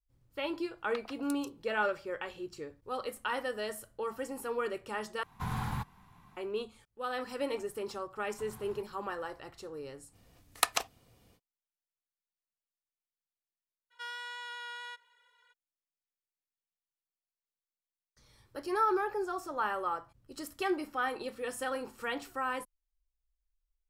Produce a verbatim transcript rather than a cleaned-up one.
Thank you? Are you kidding me? Get out of here, I hate you. Well, it's either this or freezing somewhere the cash down behind me while I'm having existential crisis thinking how my life actually is. But you know, Americans also lie a lot. You just can't be fine if you're selling French fries